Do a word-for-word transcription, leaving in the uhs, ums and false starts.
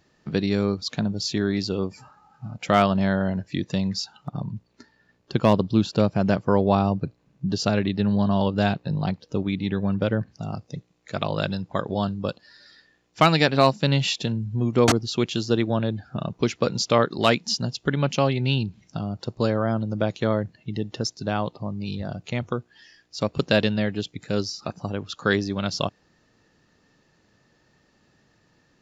video. It's kind of a series of uh, trial and error and a few things. Um, took all the blue stuff, had that for a while, but decided he didn't want all of that and liked the Weed Eater one better. Uh, I think got all that in part one, but finally got it all finished and moved over the switches that he wanted. Uh, push button start, lights, and that's pretty much all you need uh, to play around in the backyard. He did test it out on the uh, camper, so I put that in there just because I thought it was crazy when I saw it.